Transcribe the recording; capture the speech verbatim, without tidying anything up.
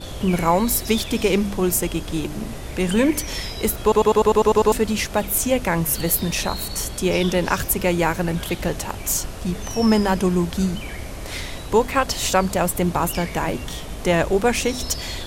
Raums wichtige Impulse gegeben. Berühmt ist Bohr für die Spaziergangswissenschaft, die er in den achtziger Jahren entwickelt hat, die Promenadologie. Burckhardt stammte aus dem Basler Deich, der Oberschicht